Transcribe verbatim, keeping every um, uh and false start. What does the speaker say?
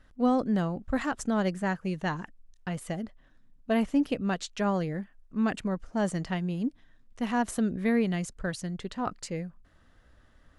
"Well, no, perhaps not exactly that," I said, "but I think it much jollier, much more pleasant, I mean, to have some very nice person to talk to."